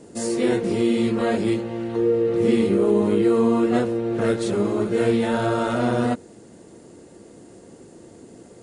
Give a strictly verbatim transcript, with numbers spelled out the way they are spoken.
धीमहि धियो यो नः प्रचोदयात्।